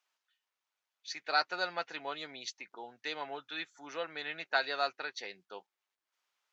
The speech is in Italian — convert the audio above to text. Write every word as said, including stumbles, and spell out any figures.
Si tratta del matrimonio mistico, un tema molto diffuso almeno in Italia dal Trecento.